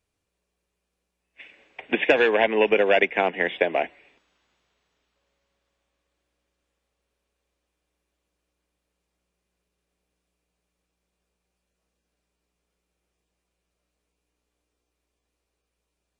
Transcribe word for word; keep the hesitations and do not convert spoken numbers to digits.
Discovery, we're having a little bit of Radicom here. Stand by.